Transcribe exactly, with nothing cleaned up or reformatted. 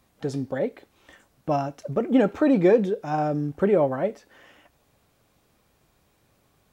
doesn't break, but, but you know, pretty good, um, pretty all right.